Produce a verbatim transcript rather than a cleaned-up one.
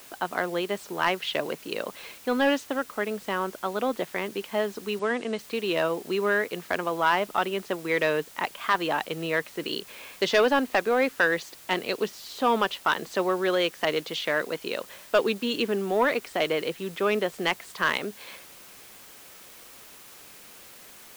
of our latest live show with you. You'll notice the recording sounds a little different because we weren't in a studio. We were in front of a live audience of weirdos at Caveat in New York City. The show was on February first, and it was so much fun, so we're really excited to share it with you. But we'd be even more excited if you joined us next time.